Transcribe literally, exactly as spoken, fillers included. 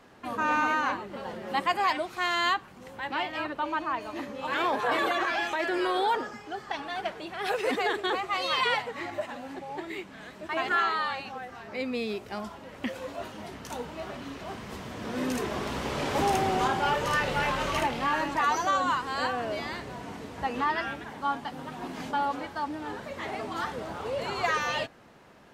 ค่ะนะคะจะถ่ายรูปครับไม่เอไม่ต้องมาถ่ายกับเอ้าไปตรงนู้นลูกแต่งหน้าแบบตีห้าไม่ใครถ่ายใครถ่ายไม่มีอีกเอาแต่งหน้าเช้าแล้วเราอ่ะฮะแต่งหน้าแล้วตอนเติมไม่เติมใช่ไหม